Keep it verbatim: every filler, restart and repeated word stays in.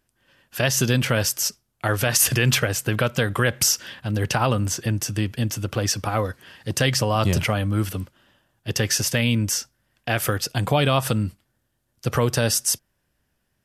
vested interests are vested interests. They've got their grips and their talons into the into the place of power. It takes a lot yeah. to try and move them. It takes sustained effort, and quite often the protests